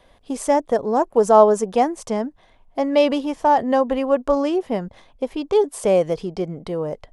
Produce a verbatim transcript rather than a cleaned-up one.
He said that luck was always against him, and maybe he thought nobody would believe him if he did say that he didn't do it.